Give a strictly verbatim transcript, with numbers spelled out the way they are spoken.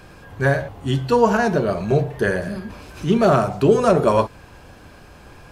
ね、伊藤隼太が持って、うん、今どうなるか分